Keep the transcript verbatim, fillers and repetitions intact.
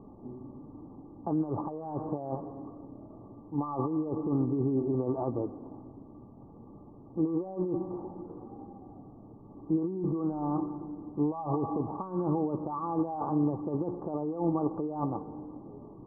أن الحياة ماضية به إلى الأبد. لذلك يريدنا الله سبحانه وتعالى أن نتذكر يوم القيامة